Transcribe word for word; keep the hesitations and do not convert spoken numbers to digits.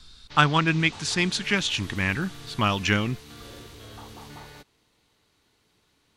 I wanted to make the same suggestion, Commander, smiled Joan.